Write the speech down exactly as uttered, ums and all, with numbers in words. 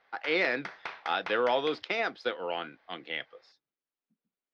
And uh, there were all those camps that were on, on campus.